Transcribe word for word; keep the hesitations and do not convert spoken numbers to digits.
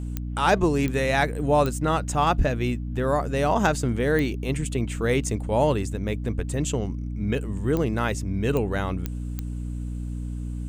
I believe they act, while it's not top heavy, there are they all have some very interesting traits and qualities that make them potential mi- really nice middle round.